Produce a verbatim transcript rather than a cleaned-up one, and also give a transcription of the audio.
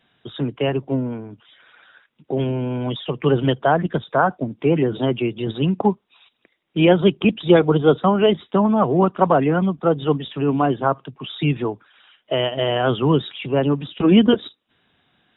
do cemitério com, com estruturas metálicas, tá? Com telhas, né, de, de zinco. E as equipes de arborização já estão na rua trabalhando para desobstruir o mais rápido possível é, é, as ruas que estiverem obstruídas.